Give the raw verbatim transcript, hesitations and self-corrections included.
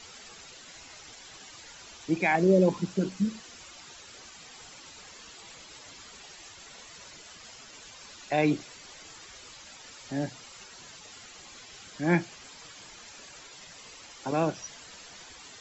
ليك عليها لو خسرتي. اي ها ها خلاص.